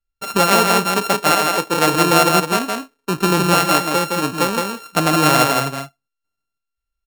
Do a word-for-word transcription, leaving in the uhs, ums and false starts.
Si ara el van fer capaç de corregir l'òrbita, utilitzant els seus motors de maniobra.